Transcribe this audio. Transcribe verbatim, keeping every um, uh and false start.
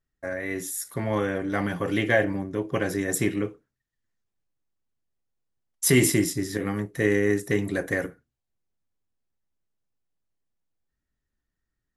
Es como la mejor liga del mundo, por así decirlo. Sí, sí, sí, solamente es de Inglaterra.